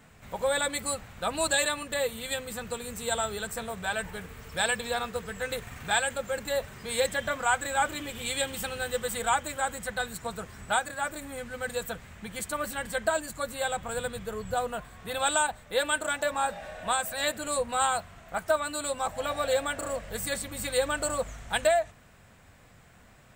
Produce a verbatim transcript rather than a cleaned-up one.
ఒకవేళ మీకు దమ్ము ధైర్యం ఉంటే ఈవీఎం మిషన్ తొలగించి ఇలా ఎలక్షన్లో బ్యాలెట్ బ్యాలెట్ విధానంతో పెట్టండి. బ్యాలెట్లో పెడితే మీ ఏ చట్టం రాత్రి రాత్రి మీకు ఈవీఎం మిషన్ ఉందని చెప్పేసి రాత్రికి రాత్రి చట్టాలు తీసుకొస్తారు, రాత్రి రాత్రికి మీరు ఇంప్లిమెంట్ చేస్తారు. మీకు ఇష్టం వచ్చినట్టు చట్టాలు తీసుకొచ్చి ఇలా ప్రజల మీద రుద్దా ఉన్నారు. దీనివల్ల ఏమంటారు అంటే మా మా స్నేహితులు, మా రక్త బంధువులు, మా కులబోలు ఏమంటారు, ఎస్సీ ఎస్టీ బీసీలు ఏమంటారు అంటే